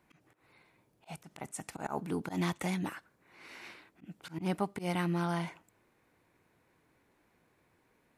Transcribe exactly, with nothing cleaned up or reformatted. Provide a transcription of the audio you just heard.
Je to predsa tvoja obľúbená téma. To nepopieram, ale